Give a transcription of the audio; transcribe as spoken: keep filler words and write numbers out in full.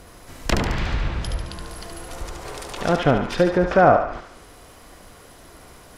Y'all trying to take us out.